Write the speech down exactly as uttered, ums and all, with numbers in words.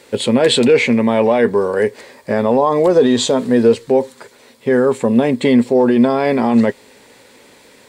It's a nice addition to my library, and along with it he sent me this book here from nineteen forty-nine on